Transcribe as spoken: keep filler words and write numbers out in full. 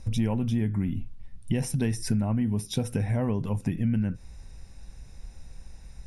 geology agree. Yesterday's tsunami was just a herald of the imminent